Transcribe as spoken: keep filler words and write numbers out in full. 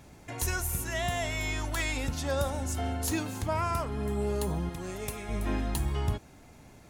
To say we're just too far away.